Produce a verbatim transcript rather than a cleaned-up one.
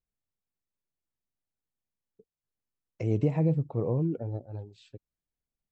هي دي حاجة في القرآن، أنا أنا مش فاكر.